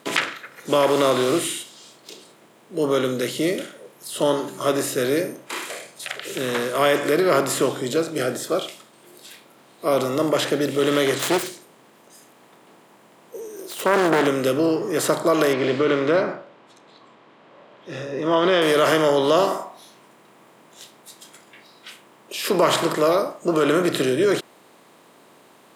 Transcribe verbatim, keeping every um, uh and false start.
babını alıyoruz. Bu bölümdeki son hadisleri, e, ayetleri ve hadisi okuyacağız. Bir hadis var. Ardından başka bir bölüme geçeceğiz. Son bölümde, bu yasaklarla ilgili bölümde e, İmam Nevevi Rahimahullah şu başlıkla bu bölümü bitiriyor. Diyor ki